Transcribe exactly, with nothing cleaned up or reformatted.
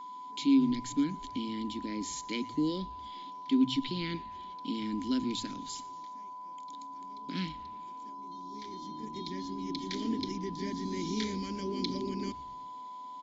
to next month, and you guys stay cool, do what you can, and love yourselves. Bye.